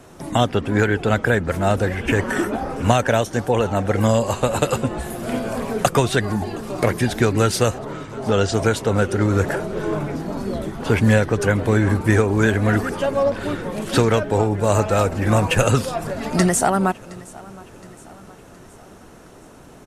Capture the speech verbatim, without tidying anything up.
Má to tu výhodu, je to na kraji Brna, takže člověk má krásný pohled na Brno a, a kousek prakticky od lesa, do lesa to je sto metrů, tak což mě jako trampovi vyhovuje, že můžu courat po houbách a tak, když mám čas. Dnes ale Mar-